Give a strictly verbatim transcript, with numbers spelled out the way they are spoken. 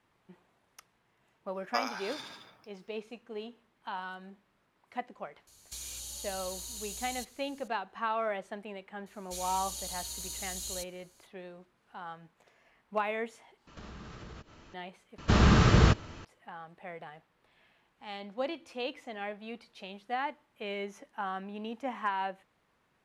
what we're trying to do is basically um, cut the cord. So we kind of think about power as something that comes from a wall that has to be translated through um, wires. Nice um, paradigm. And what it takes, in our view, to change that is um, you need to have